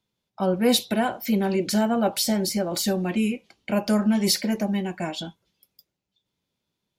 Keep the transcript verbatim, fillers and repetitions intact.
Al vespre, finalitzada l'absència del seu marit, retorna discretament a casa.